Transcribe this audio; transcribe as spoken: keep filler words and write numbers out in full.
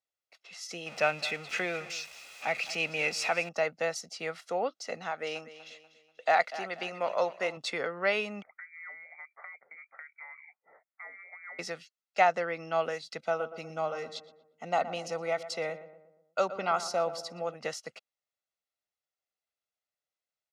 you see done to improve academia is having diversity of thought and having academia being more open to a range of gathering knowledge, developing knowledge. And that means that we have to open ourselves to more than just the